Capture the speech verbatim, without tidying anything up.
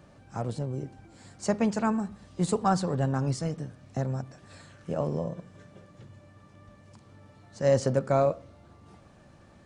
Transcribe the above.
Harusnya begitu. Saya pengen ceramah, Yusuf Mansur udah nangis aja itu, air mata. Ya Allah, saya sedekah